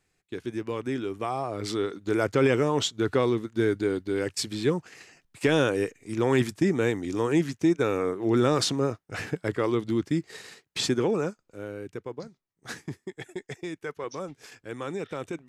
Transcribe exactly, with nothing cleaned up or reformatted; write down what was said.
qui a fait déborder le vase de la tolérance de, Call of, de, de, de Activision. Puis quand ils l'ont invité même, ils l'ont invité dans, au lancement à Call of Duty. Puis c'est drôle, hein? Euh, elle était pas bonne. Elle était pas bonne. Elle m'en est tenté de